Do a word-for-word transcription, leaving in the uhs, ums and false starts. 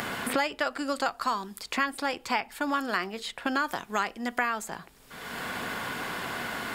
Translate dot google dot com to translate text from one language to another right in the browser.